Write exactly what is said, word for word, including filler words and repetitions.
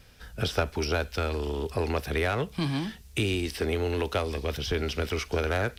està posat el, el material uh-huh. i tenim un local de quatre-cents metres quadrats